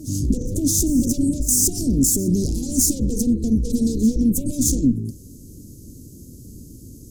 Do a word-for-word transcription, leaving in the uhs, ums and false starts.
The question doesn't make sense, so the answer doesn't contain any real information.